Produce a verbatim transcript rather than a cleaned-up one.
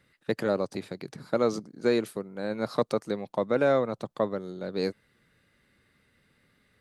فكرة لطيفة جدا، خلاص زي الفل، نخطط لمقابلة ونتقابل بإذن